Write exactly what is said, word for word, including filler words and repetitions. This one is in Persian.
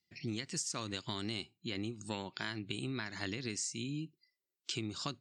نیت صادقانه، یعنی واقعا به این مرحله رسید که میخواد